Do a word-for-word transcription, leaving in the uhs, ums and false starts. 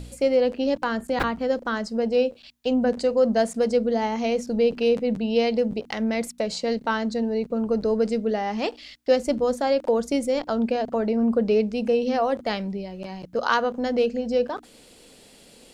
से दे रखी है पाँच से आठ है तो पाँच बजे, इन बच्चों को दस बजे बुलाया है सुबह के। फिर बीएड एमएड स्पेशल पाँच जनवरी को उनको दो बजे बुलाया है। तो ऐसे बहुत सारे कोर्सेज हैं, उनके अकॉर्डिंग उनको डेट दी गई है और टाइम दिया गया है, तो आप अपना देख लीजिएगा।